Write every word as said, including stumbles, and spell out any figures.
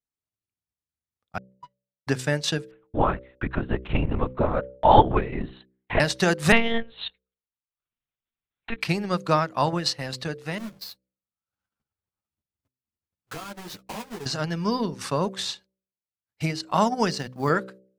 Defensive? Why? Because the kingdom of God always has to advance. The kingdom of God always has to advance. God is always on the move, folks. He is always at work.